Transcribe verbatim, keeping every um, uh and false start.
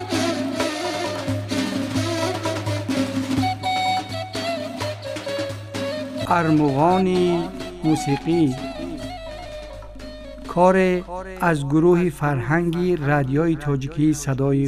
ارمغان موسیقی کار از گروه فرهنگی رادیوی تاجیکی صدای